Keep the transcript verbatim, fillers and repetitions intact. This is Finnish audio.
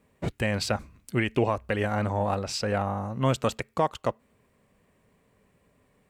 yhteensä yli tuhat peliä N H L:ssä ja noista on sitten kaksi,